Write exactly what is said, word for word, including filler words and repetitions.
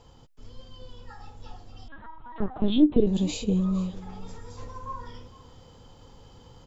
покажи превращение